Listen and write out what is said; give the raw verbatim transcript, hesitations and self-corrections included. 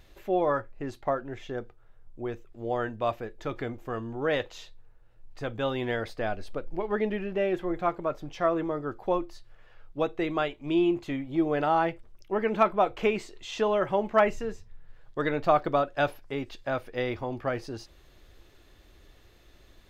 For his partnership with Warren Buffett took him from rich to billionaire status. But what we're going to do today is we're going to talk about some Charlie Munger quotes, what they might mean to you and I. We're going to talk about Case-Shiller home prices. We're going to talk about F H F A home prices.